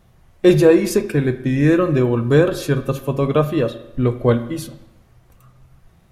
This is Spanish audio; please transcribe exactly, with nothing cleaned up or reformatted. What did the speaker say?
Ella dice que le pidieron devolver ciertas fotografías, lo cual hizo.